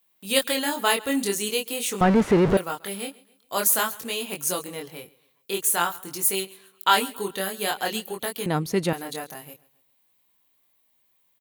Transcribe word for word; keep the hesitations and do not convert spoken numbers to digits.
یہ قلعہ وائپن جزیرے کے شمالی سرے پر واقع ہے اور ساخت میں ہیکزاگونل ہے، ایک ساخت جسے آئی کوٹا یا علی کوٹا کے نام سے جانا جاتا ہے۔